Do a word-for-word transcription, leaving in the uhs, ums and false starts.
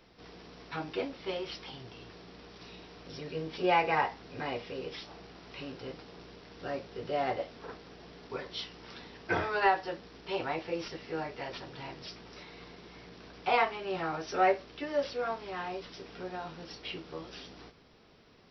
pumpkin face painting. As you can see, I got my face painted like the dead, which I don't really have to paint my face to feel like that sometimes. And anyhow, so I do this around the eyes to bring out his pupils.